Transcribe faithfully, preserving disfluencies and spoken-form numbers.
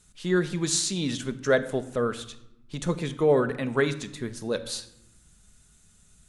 Here he was seized with dreadful thirst. He took his gourd and raised it to his lips.